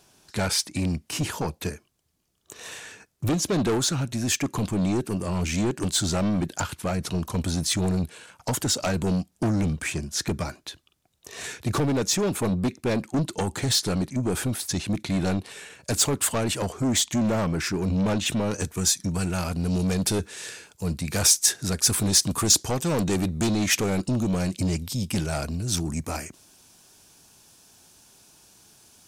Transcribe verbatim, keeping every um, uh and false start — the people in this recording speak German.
Gast in Quixote. Vince Mendoza hat dieses Stück komponiert und arrangiert und zusammen mit acht weiteren Kompositionen auf das Album Olympians gebannt. Die Kombination von Big Band und Orchester mit über fünfzig Mitgliedern erzeugt freilich auch höchst dynamische und manchmal etwas überladene Momente, und die Gastsaxophonisten Chris Potter und David Binney steuern ungemein energiegeladene Soli bei.